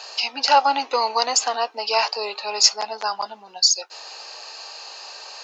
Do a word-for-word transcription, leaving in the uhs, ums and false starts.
که می‌توانید به عنوان سند نگه دارید تا رسیدن زمان مناسب.